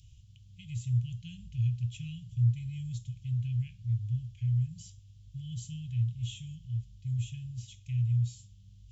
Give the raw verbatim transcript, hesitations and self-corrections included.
It is important to have the child continues to interact with both parents, more so than issue of tuition schedules.